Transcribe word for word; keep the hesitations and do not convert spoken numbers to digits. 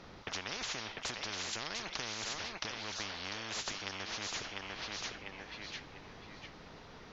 imagination to design things that will be used in the future, in the future, in the future.